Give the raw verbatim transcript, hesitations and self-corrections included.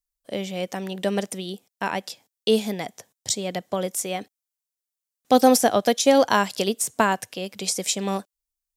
že je tam někdo mrtvý a ať i hned přijede policie. Potom se otočil a chtěl jít zpátky, když si všiml,